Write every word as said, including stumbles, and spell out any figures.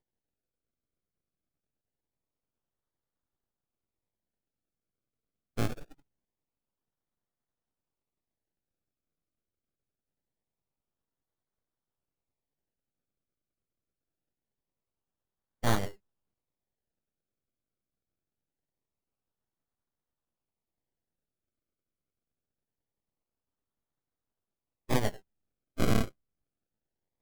Yani evet.